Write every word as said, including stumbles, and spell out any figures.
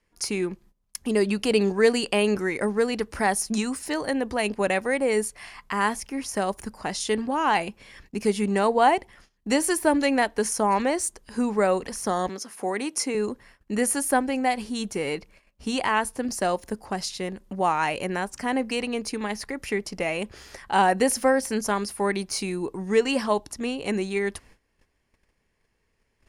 to, you know, you getting really angry or really depressed, you fill in the blank, whatever it is, ask yourself the question, why? Because you know what? This is something that the psalmist who wrote Psalms forty-two, this is something that he did. He asked himself the question, why? And that's kind of getting into my scripture today. Uh, this verse in Psalms forty-two really helped me in the year